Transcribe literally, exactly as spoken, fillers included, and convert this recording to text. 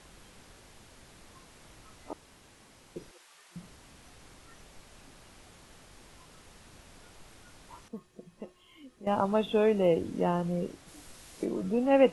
Ya ama şöyle yani dün evet